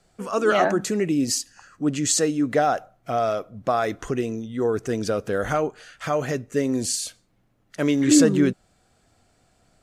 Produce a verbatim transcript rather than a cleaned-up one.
other yeah. opportunities would you say you got uh, by putting your things out there? How how had things? I mean, you said you had